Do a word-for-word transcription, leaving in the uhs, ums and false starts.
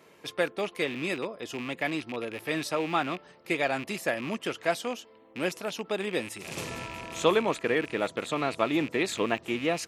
Expertos que el miedo es un mecanismo de defensa humano que garantiza en muchos casos nuestra supervivencia. Solemos creer que las personas valientes son aquellas